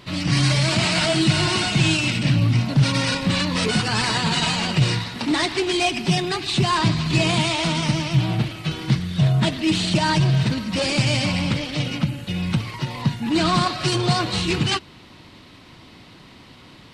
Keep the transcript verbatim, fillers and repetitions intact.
Земле, где на счастье обещают судьбе днем и ночью.